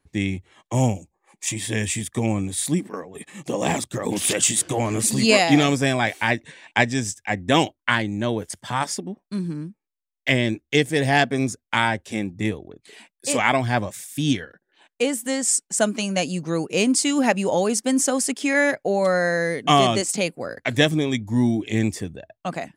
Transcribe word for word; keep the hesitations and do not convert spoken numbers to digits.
the, oh, she said she's going to sleep early. The last girl who said she's going to sleep yeah. early. You know what I'm saying? Like, I, I just, I don't. I know it's possible. Mm-hmm. And if it happens, I can deal with it. So it, I don't have a fear. Is this something that you grew into? Have you always been so secure, or did uh, this take work? I definitely grew into that. Okay.